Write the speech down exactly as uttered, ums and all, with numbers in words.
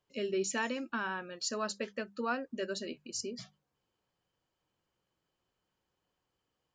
el deixàrem amb el seu aspecte actual de dos edificis.